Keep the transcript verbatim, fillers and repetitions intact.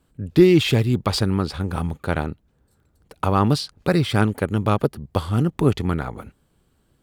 Day شہری بسن منٛز ہنگامہٕ کران تہٕ عوامس پریشان کرنہٕ باپت بہانہٕ پٲٹھۍ مناوان ۔